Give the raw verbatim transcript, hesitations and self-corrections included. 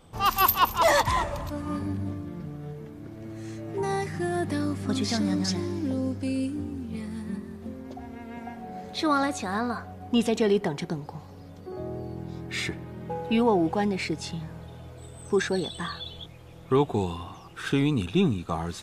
我去叫娘娘来。狮王来请安了。你在这里等着本宫。是。与我无关的事情，不说也罢。如果是与你另一个儿子，